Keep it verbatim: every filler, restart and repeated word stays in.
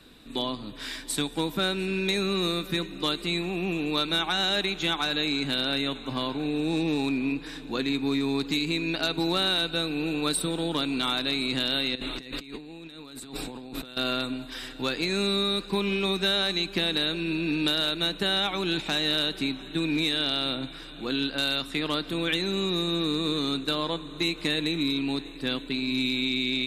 سقفا من فضة ومعارج عليها يظهرون ولبيوتهم أبوابا وسررا عليها يتكئون وزخرفا وإن كل ذلك لما متاع الحياة الدنيا والآخرة عند ربك للمتقين.